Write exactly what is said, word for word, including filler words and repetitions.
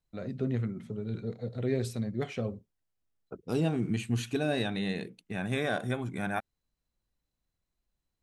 لا، ايه الدنيا في ال- في ال- الريال السنه دي وحشه قوي. هي مش مشكله يعني، يعني هي هي مش يعني